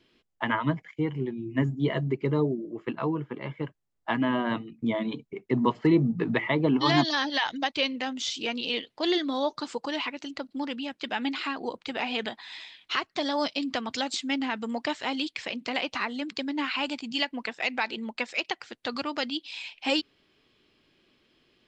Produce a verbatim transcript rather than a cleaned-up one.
انا عملت خير للناس دي قد كده، و- وفي الاول وفي الاخر انا يعني اتبص لي ب- بحاجه اللي هو لا انا. لا لا، ما تندمش. يعني كل المواقف وكل الحاجات اللي انت بتمر بيها بتبقى منحة وبتبقى هبة. حتى لو انت ما طلعتش منها بمكافأة ليك، فانت لا اتعلمت منها حاجة تدي لك مكافآت بعدين. مكافأتك في التجربة دي هي